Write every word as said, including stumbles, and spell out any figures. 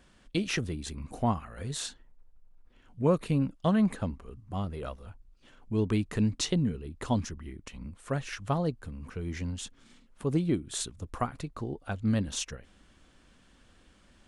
Each of these inquiries, working unencumbered by the other, will be continually contributing fresh valid conclusions for the use of the practical administrator.